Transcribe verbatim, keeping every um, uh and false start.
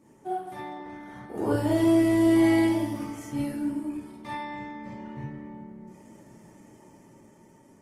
with you.